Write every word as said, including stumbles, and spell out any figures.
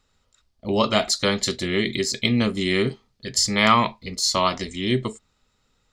And what that's going to do is in the view, it's now inside the view.